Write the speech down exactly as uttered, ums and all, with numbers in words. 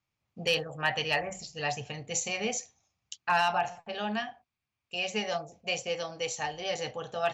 de los materiales desde las diferentes sedes a Barcelona, que es de donde, desde donde saldría, desde Puerto Barcelona,